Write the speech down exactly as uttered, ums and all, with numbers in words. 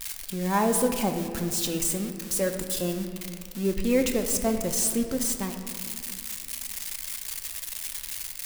Your eyes look heavy, Prince Jason, observed the king. You appear to have spent a sleepless night.